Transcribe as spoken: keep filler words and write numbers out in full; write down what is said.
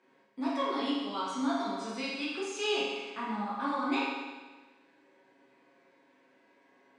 仲のいい子はその後も続いていくし、あの、青をね、